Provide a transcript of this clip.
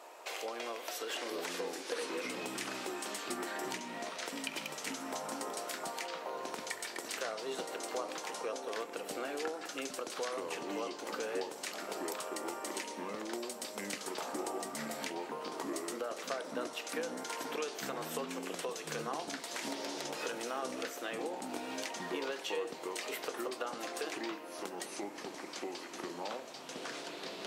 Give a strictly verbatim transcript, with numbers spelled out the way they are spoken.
Пойма всъщност в този трегер. Така, виждате платата, която е вътре в него и предполагам, че това тук е... Да, това е датчика. Струята се насочва по този канал, преминава през него и вече постъпват данните.